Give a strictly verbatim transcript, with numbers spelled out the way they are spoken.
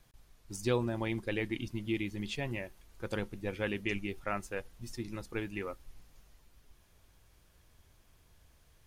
Сделанное моим коллегой из Нигерии замечание, которое поддержали Бельгия и Франция, действительно справедливо.